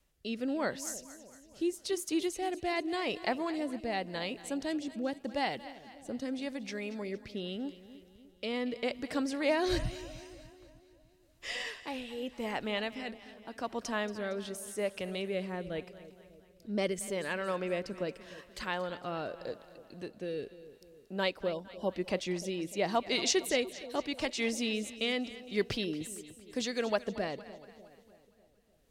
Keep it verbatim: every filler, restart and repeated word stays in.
Even worse. He's just, he just had a bad night. Everyone has a bad night. Sometimes you wet the bed. Sometimes you have a dream where you're peeing, and it becomes a reality. I hate that, man. I've had a couple times where I was just sick, and maybe I had, like, medicine. I don't know, maybe I took, like, Tylenol, uh, the, the NyQuil, help you catch your Z's. Yeah, help. It should say, help you catch your Z's and your peas, because you're going to wet the bed.